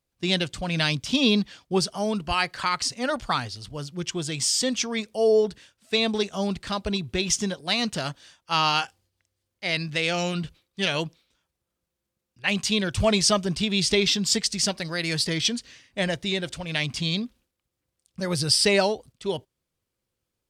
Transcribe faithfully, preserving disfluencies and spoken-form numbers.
The end of twenty nineteen was owned by Cox Enterprises, was which was a century-old family-owned company based in Atlanta, uh, and they owned, you know, nineteen or twenty-something T V stations, sixty-something radio stations, and at the end of twenty nineteen, there was a sale to a